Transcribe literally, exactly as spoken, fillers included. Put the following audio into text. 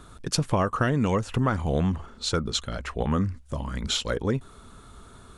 "It's a far cry north to my home," said the Scotch woman, thawing slightly.